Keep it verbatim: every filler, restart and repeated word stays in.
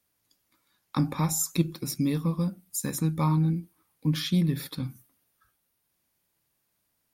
Am Pass gibt es mehrere Sesselbahnen und Skilifte.